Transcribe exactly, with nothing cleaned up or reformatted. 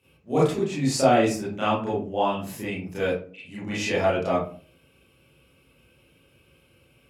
What would you say is the number one thing that you wish you had done?